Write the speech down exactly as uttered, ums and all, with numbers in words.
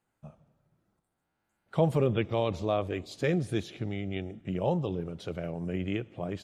Confident that God's love extends this communion beyond the limits of our immediate place